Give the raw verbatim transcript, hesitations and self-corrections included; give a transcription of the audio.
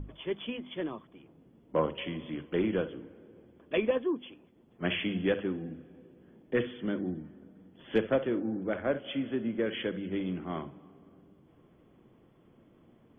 چه چیز شناختی؟ با چیزی غیر از او. غیر از او چی؟ مشیت او، اسم او، صفت او و هر چیز دیگر شبیه اینها.